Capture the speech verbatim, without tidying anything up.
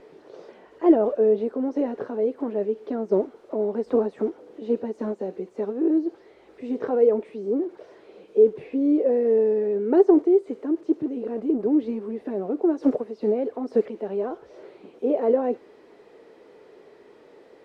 Alors, euh, j'ai commencé à travailler quand j'avais quinze ans en restauration. J'ai passé un C A P de serveuse, puis j'ai travaillé en cuisine. Et puis, euh, ma santé s'est un petit peu dégradée, donc j'ai voulu faire une reconversion professionnelle en secrétariat. Et à l'heure actuelle,